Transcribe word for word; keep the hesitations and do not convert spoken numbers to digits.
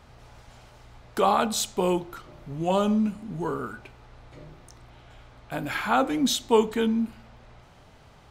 God spoke one word. And having spoken